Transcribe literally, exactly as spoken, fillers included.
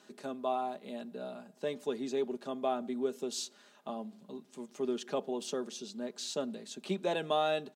to come by, and uh, thankfully he's able to come by and be with us um, for, for those couple of services next Sunday. So keep that in mind